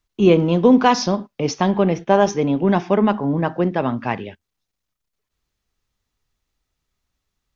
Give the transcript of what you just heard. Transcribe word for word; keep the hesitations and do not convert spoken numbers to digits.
Y en ningún caso están conectadas de ninguna forma con una cuenta bancaria.